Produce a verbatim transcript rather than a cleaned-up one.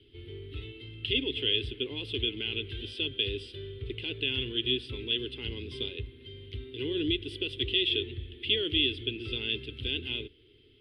Cable trays have been also been mounted to the sub-base to cut down and reduce on labor time on the site. In order to meet the specification, the P R V has been designed to vent out of